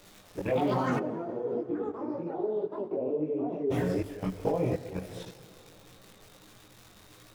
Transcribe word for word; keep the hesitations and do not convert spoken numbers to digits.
Employees